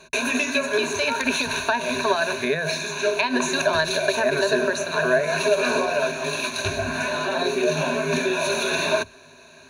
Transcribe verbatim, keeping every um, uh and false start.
He stayed pretty five people on him. He is. And the suit on, just like having another suit. person on. Right.